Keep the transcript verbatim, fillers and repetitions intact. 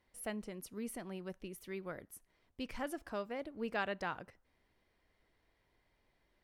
sentence recently with these three words. Because of COVID, we got a dog.